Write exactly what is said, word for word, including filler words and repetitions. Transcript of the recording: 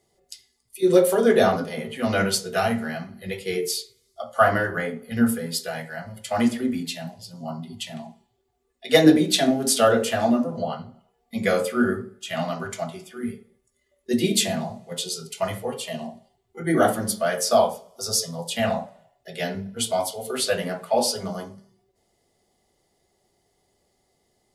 If you look further down the page, you'll notice the diagram indicates a primary rate interface diagram of twenty-three B channels and one D channel. Again, the B channel would start at channel number one and go through channel number twenty-three. The D channel, which is the twenty-fourth channel, would be referenced by itself as a single channel, again responsible for setting up call signaling